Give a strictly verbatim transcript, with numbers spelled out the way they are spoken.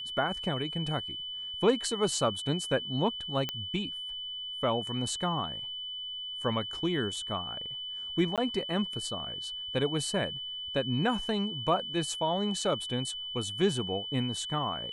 Spath County, Kentucky. Flakes of a substance that looked like beef fell from the sky. From a clear sky. We'd like to emphasize that it was said that nothing but this falling substance was visible in the sky.